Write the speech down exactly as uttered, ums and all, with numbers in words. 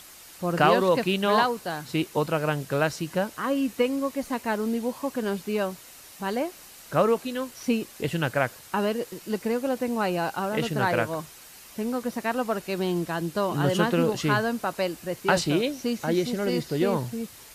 Por Kaoru Dios, Okino, qué flauta. Sí, otra gran clásica. Ay, tengo que sacar un dibujo que nos dio, ¿vale? ¿Kaoru Okino? Sí. Es una crack. A ver, creo que lo tengo ahí, ahora es lo traigo. Tengo que sacarlo porque me encantó. Nosotros, Además, dibujado sí. en papel, precioso. ¿Ah, sí? Sí, sí, Ay, ese sí, no lo he visto sí, yo. Sí, sí.